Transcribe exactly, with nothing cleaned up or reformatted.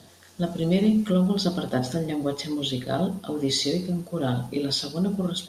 La primera inclou els apartats del llenguatge musical, audició i cant coral, i la segona correspon